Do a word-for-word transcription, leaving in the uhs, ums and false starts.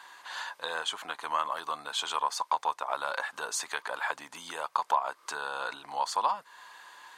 شفنا كمان أيضا شجرة سقطت على إحدى السكك الحديدية قطعت المواصلات.